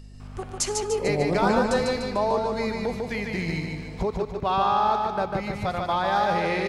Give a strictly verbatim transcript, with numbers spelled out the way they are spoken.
एक गल नहीं मौलवी मुफ्ती दी खुद पाक नबी फरमाया है